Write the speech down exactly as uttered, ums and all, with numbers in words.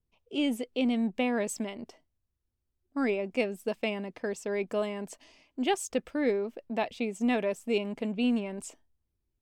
is an embarrassment. Maria gives the fan a cursory glance, just to prove that she's noticed the inconvenience.